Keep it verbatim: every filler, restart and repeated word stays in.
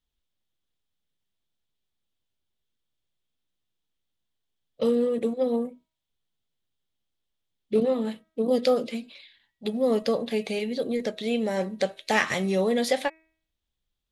Ừ, đúng rồi. Đúng rồi, đúng rồi, tôi cũng thấy đúng rồi, tôi cũng thấy thế. Ví dụ như tập gym mà tập tạ nhiều ấy nó sẽ phát